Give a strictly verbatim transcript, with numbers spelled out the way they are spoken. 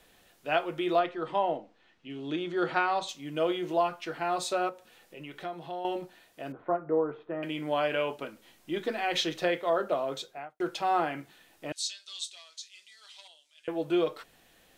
That would be like your home. You leave your house, you know you've locked your house up, and you come home and the front door is standing wide open. You can actually take our dogs after time and send those dogs into your home, and it will do a